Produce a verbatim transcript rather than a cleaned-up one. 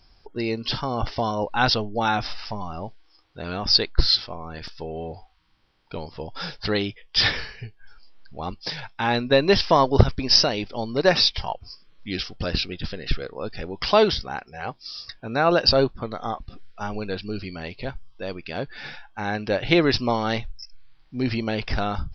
the entire file as a WAV file. There we are. Six, five, four. Go on, four, three, two, one, and then this file will have been saved on the desktop. Useful place for me to finish with. Okay, we'll close that now, and now let's open up our Windows Movie Maker. There we go, and uh, here is my Movie Maker